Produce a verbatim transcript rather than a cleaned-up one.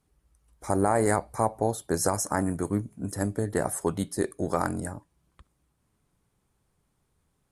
Palaia Paphos besaß einen berühmten Tempel der Aphrodite Urania.